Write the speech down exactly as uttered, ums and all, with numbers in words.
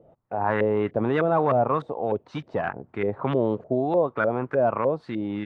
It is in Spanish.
Ay, también le llaman agua de arroz o chicha, que es como un jugo claramente de arroz y